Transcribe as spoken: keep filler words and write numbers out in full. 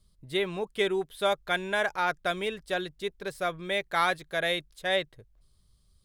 जे मुख्य रूपसँ कन्नड़ आ तमिल चलचित्रसभमे काज करैत छथि।